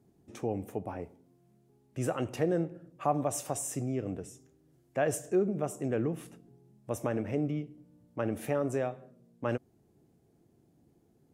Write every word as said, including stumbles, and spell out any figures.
Turm vorbei. Diese Antennen haben was Faszinierendes. Da ist irgendwas in der Luft, was meinem Handy, meinem Fernseher,